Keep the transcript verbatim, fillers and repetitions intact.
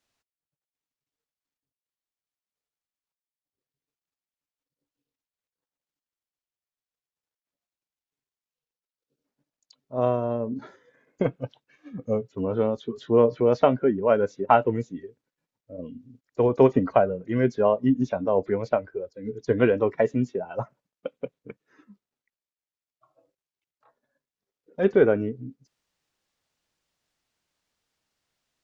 呃，呃，怎么说？除除了除了上课以外的其他东西，嗯，都都挺快乐的，因为只要一一想到不用上课，整个整个人都开心起来了。哎，对了，你